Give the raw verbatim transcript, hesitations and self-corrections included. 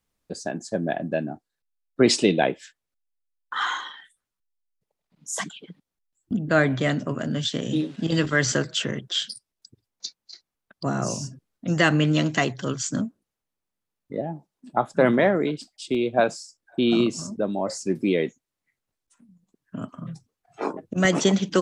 sense him and then a priestly life. Guardian of ano siya, Universal Church. Wow. Ang dami niyang titles, no? Yeah. After Mary, she has, he is uh-huh. the most revered. Uh-huh. Imagine he took